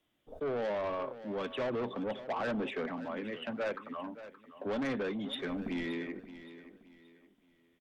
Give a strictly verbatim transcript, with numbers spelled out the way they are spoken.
或我交流很多华人的学生吧，因为现在可能国内的疫情比